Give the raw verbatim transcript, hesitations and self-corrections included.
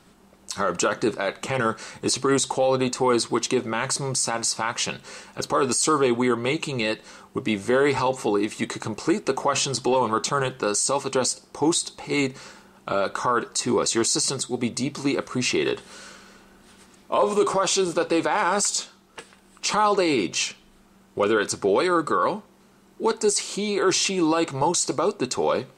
Our objective at Kenner is to produce quality toys which give maximum satisfaction. As part of the survey we are making, it would be very helpful if you could complete the questions below and return it the self-addressed postpaid uh, card to us. Your assistance will be deeply appreciated. Of the questions that they've asked, child age, whether it's a boy or a girl, what does he or she like most about the toy,